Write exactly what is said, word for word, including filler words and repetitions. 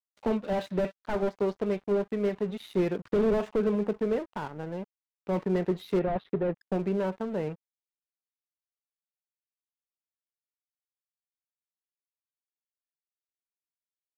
com, acho que deve ficar gostoso também com uma pimenta de cheiro. Porque eu não gosto de coisa muito apimentada, né? Então a pimenta de cheiro acho que deve combinar também.